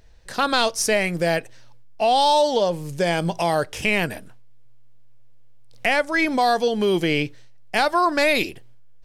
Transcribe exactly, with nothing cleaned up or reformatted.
come out saying that all of them are canon. Every Marvel movie ever made